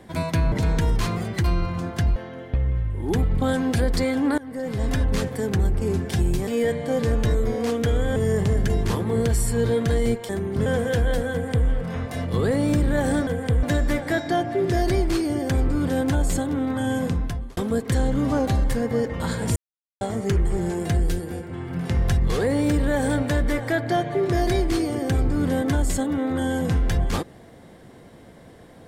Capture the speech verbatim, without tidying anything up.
උපන් රටෙන් නගලක් මත මගේ කියයි අතරම වුණා මම අසරණයි කන්න ඔය ඉරහන දෙකටත් බැරි විය අඳුර නසන්න මම තරුවක්කද අහසාවෙන ඔය ඉරහන දෙකටත් බැරි විය අඳුර නසන්න